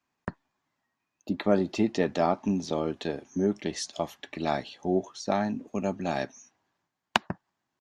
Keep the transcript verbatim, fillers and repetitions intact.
Die Qualität der Daten sollte möglichst oft gleich hoch sein oder bleiben.